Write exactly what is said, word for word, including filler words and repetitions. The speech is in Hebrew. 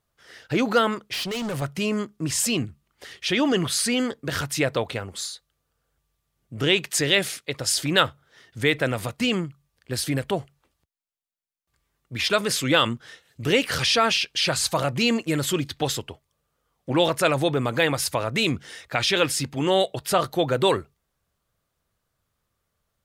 היו גם שני נווטים מסין, שהיו מנוסים בחציית האוקיינוס. דרייק צירף את הספינה ואת הנווטים לספינתו. בשלב מסוים, דרייק חשש שהספרדים ינסו לתפוס אותו. הוא לא רצה לבוא במגע עם הספרדים, כאשר על סיפונו אוצר כה גדול.